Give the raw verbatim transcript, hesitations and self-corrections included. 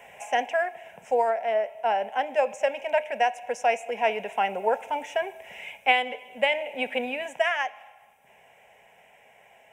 center. For a, an undoped semiconductor, that's precisely how you define the work function. And then you can use that